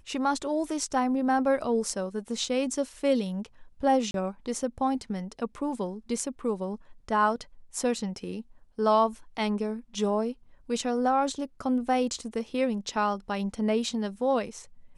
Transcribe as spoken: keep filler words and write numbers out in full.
She must all this time remember also that the shades of feeling, pleasure, disappointment, approval, disapproval, doubt, certainty, love, anger, joy, which are largely conveyed to the hearing child by intonation of voice,